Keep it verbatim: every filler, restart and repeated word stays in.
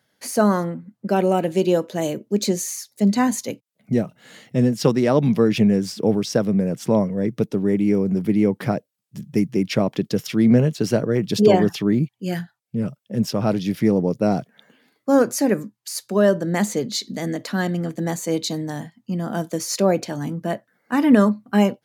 song got a lot of video play, which is fantastic. Yeah. And then, so the album version is over seven minutes long, right? But the radio and the video cut, they they chopped it to three minutes. Is that right? Just yeah. over three? Yeah. Yeah. And so how did you feel about that? Well, it sort of spoiled the message and the timing of the message and the, you know, of the storytelling. But I don't know. I,